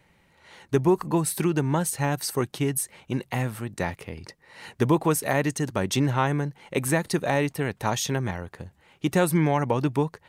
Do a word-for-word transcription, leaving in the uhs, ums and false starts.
The book goes through the must-haves for kids in every decade. The book was edited by Gene Hyman, executive editor at Taschen America. He tells me more about the book